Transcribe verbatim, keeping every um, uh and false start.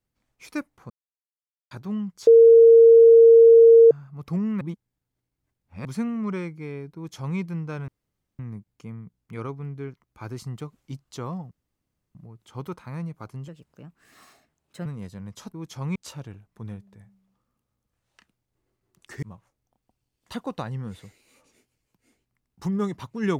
휴대폰, 자동차, 뭐 동네비, 무생물에게도 정이 든다는 느낌 여러분들 받으신 적 있죠? 뭐 저도 당연히 받은 적 있고요. 저는 예전에 첫 정의차를 보낼 때 그 막 탈 것도 아니면서 분명히 바꾸려고